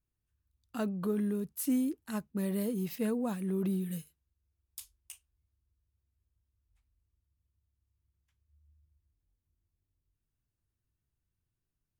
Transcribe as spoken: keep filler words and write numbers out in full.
Agolo tí àpẹẹrẹ ìfẹ́ wà lórí rẹ̀.